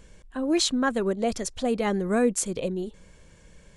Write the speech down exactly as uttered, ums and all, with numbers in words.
I wish Mother would let us play down the road, said Emmy.